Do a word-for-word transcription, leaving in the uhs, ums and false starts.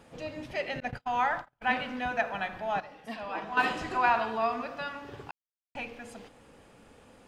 didn't fit in the car, but I didn't know that when I bought it. So I wanted to go out alone with them. I take this